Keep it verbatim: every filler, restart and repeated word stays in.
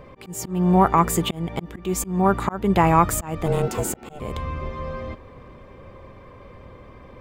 consuming more oxygen and producing more carbon dioxide than anticipated.